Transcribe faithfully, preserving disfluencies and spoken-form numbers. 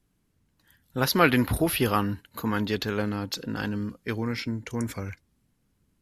Lass mal den Profi ran, kommandierte Lennart in einem ironischen Tonfall.